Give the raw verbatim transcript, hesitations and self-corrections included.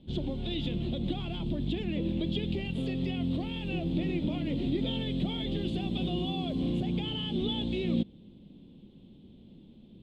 Provision, a God opportunity, but you can't sit down crying at a pity party. You got to encourage yourself in the Lord. Say, God, I love you.